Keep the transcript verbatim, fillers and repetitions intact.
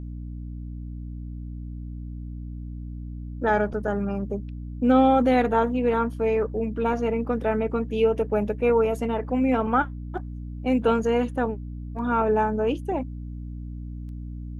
Claro, totalmente. No, de verdad, Gibran, fue un placer encontrarme contigo. Te cuento que voy a cenar con mi mamá, entonces estamos hablando, ¿viste?